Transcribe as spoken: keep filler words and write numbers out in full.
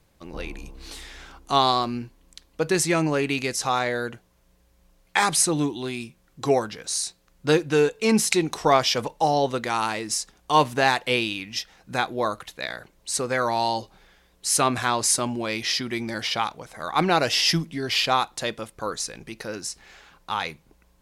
young lady. Um, but this young lady gets hired. Absolutely gorgeous. The the instant crush of all the guys of that age that worked there. So they're all somehow, some way shooting their shot with her. I'm not a shoot your shot type of person because I